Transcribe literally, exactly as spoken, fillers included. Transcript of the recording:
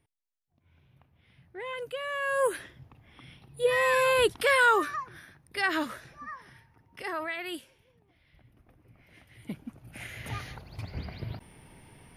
Run, go! Yay! Go! Go! Go, ready?